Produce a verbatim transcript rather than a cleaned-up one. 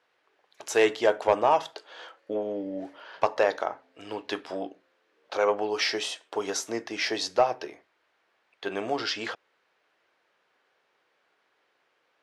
Це як і Акванавт у Патека. Ну, типу, треба було щось пояснити і щось дати. Ти не можеш їхати